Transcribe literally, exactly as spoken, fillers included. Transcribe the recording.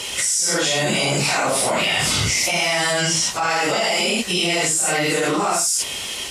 surgeon in California. And by the way, he had decided to go to law school.